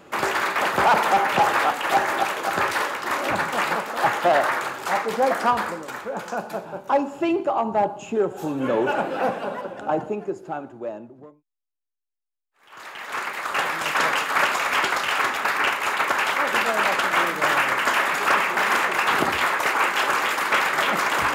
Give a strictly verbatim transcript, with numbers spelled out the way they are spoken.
That's a great compliment. I think on that cheerful note, I think it's time to end. We're Thank you very much indeed.